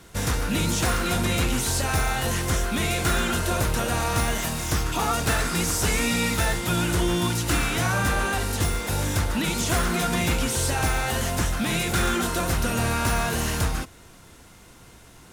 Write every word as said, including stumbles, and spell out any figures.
Nincs hangja, mégis száll, mélyből utat talál, ha mi szívedből úgy kiált. Nincs hangja, mégis száll, mélyből utat talál.